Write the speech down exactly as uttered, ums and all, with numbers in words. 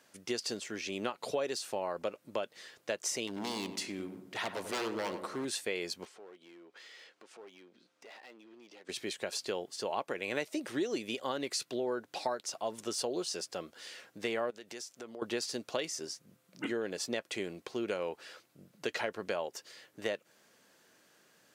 distance regime, not quite as far, but but that same need to have a very long cruise phase before you before you and you need to have your spacecraft still still operating. And I think really the unexplored parts of the solar system, they are the dis, the more distant places, Uranus, Neptune, Pluto, the Kuiper Belt, that